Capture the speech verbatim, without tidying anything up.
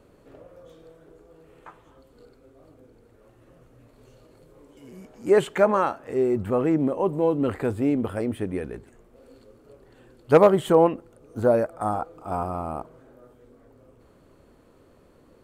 יש כמה דברים מאוד מאוד מרכזיים בחיים של ילד. דבר ראשון, זה